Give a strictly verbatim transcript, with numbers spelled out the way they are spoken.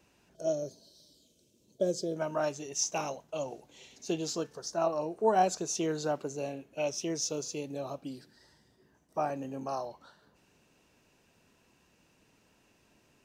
uh, best way to memorize it is Style O. So just look for Style O or ask a Sears representative, uh, Sears associate, and they'll help you find a new model.